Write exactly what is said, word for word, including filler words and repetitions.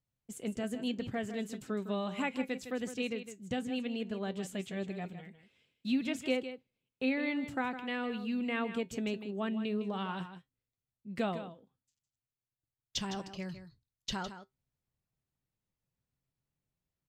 It doesn't need the president's approval. Heck, if it's for the state, it doesn't even need the legislature or the governor. You just get, Aaron Prochnow, you now get to make one new law. Go. Child care. Child.